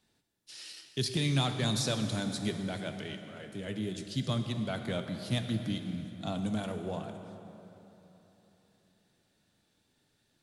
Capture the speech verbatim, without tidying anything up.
It's getting knocked down seven times and getting back up eight, right? The idea is you keep on getting back up. You can't be beaten uh, no matter what.